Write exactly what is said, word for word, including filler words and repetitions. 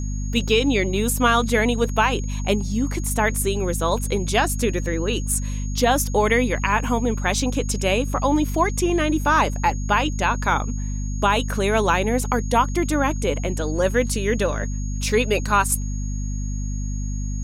Begin your new smile journey with Byte, and you could start seeing results in just two to three weeks. Just order your at-home impression kit today for only fourteen ninety-five at byte dot com. Byte Clear aligners are doctor-directed and delivered to your door. Treatment costs